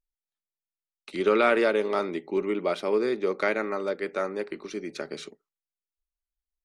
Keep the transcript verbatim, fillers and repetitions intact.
Kirolariarengandik hurbil bazaude jokaeran aldaketa handiak ikusi ditzakezu.